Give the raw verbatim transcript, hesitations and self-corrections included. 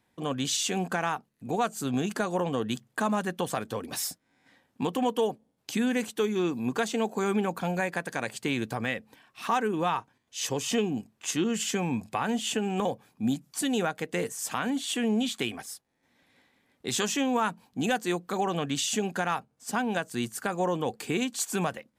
の立春からごがつむいか頃の立夏までとされております。もともと旧暦という昔の暦の考え方から来ているため、春は初春、中春、晩春のみっつに分けて三春にしています。初春はにがつよっか頃の立春からさんがついつか頃の啓蟄まで、